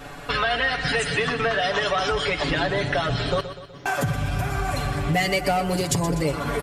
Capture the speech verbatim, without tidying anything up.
मैंने अपने दिल में रहने वालों के जाने का मैंने कहा मुझे छोड़ दे।